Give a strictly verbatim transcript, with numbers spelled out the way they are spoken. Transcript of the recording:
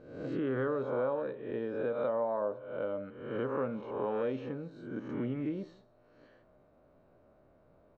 see here as well is that there are um, different relations between these.